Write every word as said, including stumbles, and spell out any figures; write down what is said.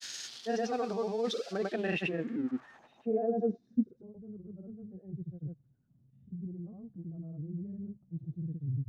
Ja, das war host American She has a